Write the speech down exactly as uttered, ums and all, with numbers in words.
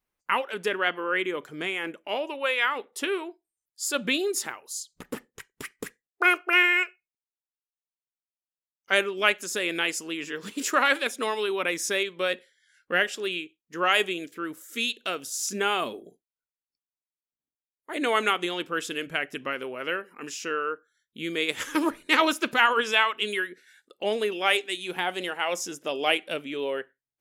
out of Dead Rabbit Radio Command, all the way out to Sabine's house. I'd like to say a nice leisurely drive. That's normally what I say, but we're actually driving through feet of snow. I know I'm not the only person impacted by the weather. I'm sure you may have right now as the power's out and your only light that you have in your house is the light of your